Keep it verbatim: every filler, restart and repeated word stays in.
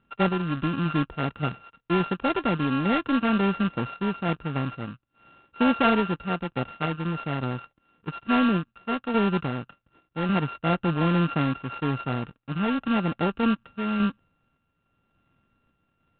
W B E Z podcast. We are supported by the American Foundation for Suicide Prevention. Suicide is a topic that hides in the shadows. It's time we crack away the dark, learn how to spot the warning signs for suicide, and how you can have an open, caring,